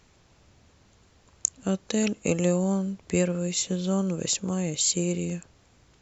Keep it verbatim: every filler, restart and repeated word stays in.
отель элеон первый сезон восьмая серия